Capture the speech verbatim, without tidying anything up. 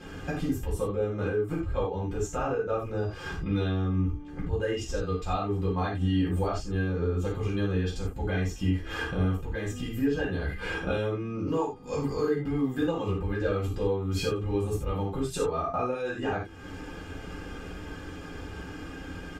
Takim sposobem wypchał on te stare, dawne um, podejścia do czarów, do magii, właśnie zakorzenione jeszcze w pogańskich, w pogańskich wierzeniach. Um, no, jakby wiadomo, że powiedziałem, że to się odbyło za sprawą kościoła, ale jak?